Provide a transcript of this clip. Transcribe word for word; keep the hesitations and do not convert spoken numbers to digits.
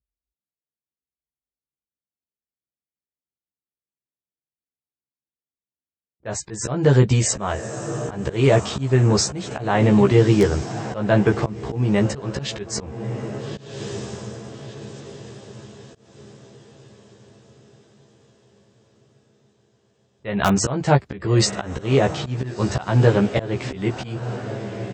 Das Besondere diesmal: Andrea Kiewel muss nicht alleine moderieren, sondern bekommt prominente Unterstützung. Denn am Sonntag begrüßt Andrea Kiewel unter anderem Eric Philippi,